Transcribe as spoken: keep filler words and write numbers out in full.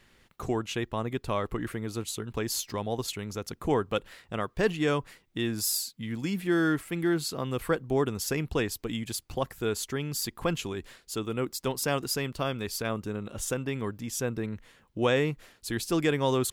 chord shape on a guitar, put your fingers at a certain place, strum all the strings, that's a chord. But an arpeggio is you leave your fingers on the fretboard in the same place, but you just pluck the strings sequentially. So the notes don't sound at the same time, they sound in an ascending or descending way. So you're still getting all those